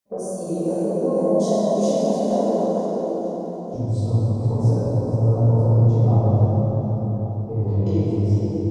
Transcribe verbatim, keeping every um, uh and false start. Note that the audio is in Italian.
Sì, perché poi non c'è non c'è particolare. Giusto, che forse è stata la cosa principale. E Sì, sì, sì.